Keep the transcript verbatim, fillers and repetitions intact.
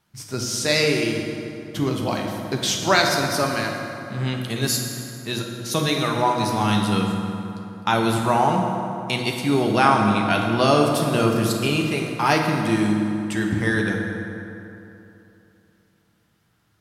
It's to say to his wife, express in some manner. Mm-hmm. And this is something along these lines of, I was wrong, and if you allow me, I'd love to know if there's anything I can do to repair the